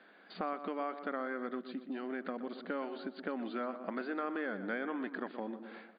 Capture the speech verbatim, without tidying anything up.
Sáková, která je vedoucí knihovny Táborského husitského muzea. A mezi námi je nejenom mikrofon,